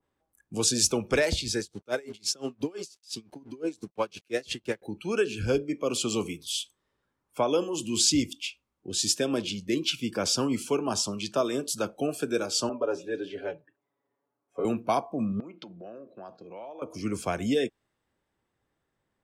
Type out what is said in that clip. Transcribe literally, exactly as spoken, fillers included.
Vocês estão prestes a escutar a edição duzentos e cinquenta e dois do podcast que é Cultura de Rugby para os seus ouvidos. Falamos do S I F T, o Sistema de Identificação e Formação de Talentos da Confederação Brasileira de Rugby. Foi um papo muito bom com a Turola, com o Júlio Faria.